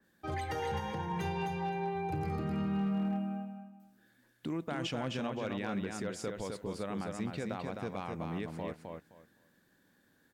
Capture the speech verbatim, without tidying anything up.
درود بر شما جناب آریان. بسیار سپاسگزارم از اینکه دعوت برنامه فارسی